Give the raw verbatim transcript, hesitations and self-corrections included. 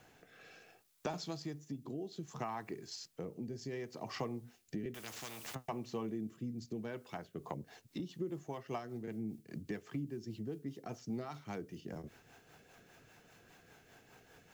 Das, was jetzt die große Frage ist, und es ist ja jetzt auch schon die Rede davon, Trump soll den Friedensnobelpreis bekommen. Ich würde vorschlagen, wenn der Friede sich wirklich als nachhaltig erweist,